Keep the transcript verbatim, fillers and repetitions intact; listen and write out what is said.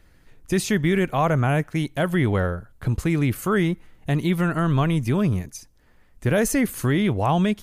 Distribute it automatically everywhere, completely free, and even earn money doing it. Did I say free while making